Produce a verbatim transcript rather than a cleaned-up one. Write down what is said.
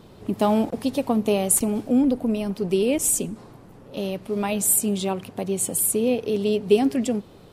Então, o que, que acontece? Um, um documento desse, é, por mais singelo que pareça ser, ele dentro de um